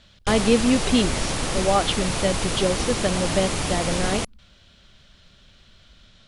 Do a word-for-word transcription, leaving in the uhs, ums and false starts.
"I give you peace," the watchman said to Joseph and the Beth Dagonite.